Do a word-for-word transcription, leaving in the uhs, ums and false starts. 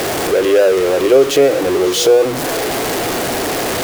localidad de Bariloche, en el Bolsón.